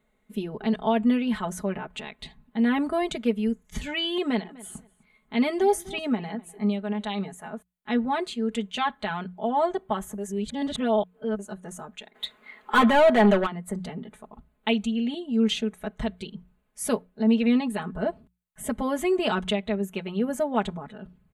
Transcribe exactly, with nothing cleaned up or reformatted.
view an ordinary household object. And I'm going to give you three minutes. And in those three minutes, and you're going to time yourself, I want you to jot down all the possible solutions of this object, other than the one it's intended for. Ideally, you'll shoot for thirty. So let me give you an example. Supposing the object I was giving you was a water bottle.